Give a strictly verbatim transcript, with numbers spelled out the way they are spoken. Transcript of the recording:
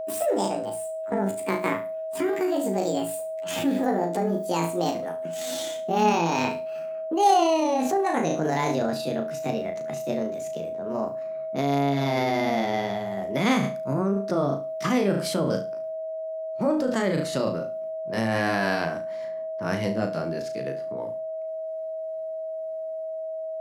住んでるんです。このふつかかん。さんかげつぶりです。この土日休めるの。ええー。で、その中でこのラジオを収録したりだとかしてるんですけれども、えー、ね、ほんと、体力勝負。ほんと体力勝負。ねえ、大変だったんですけれども。